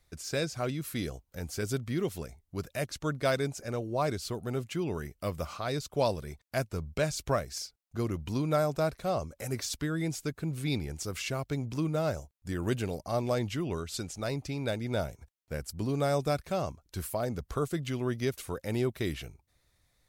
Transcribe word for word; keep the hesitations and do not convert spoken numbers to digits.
It says how you feel and says it beautifully with expert guidance and a wide assortment of jewelry of the highest quality at the best price. Go to Blue Nile dot com and experience the convenience of shopping Blue Nile, the original online jeweler since nineteen ninety-nine. That's Blue Nile dot com to find the perfect jewelry gift for any occasion.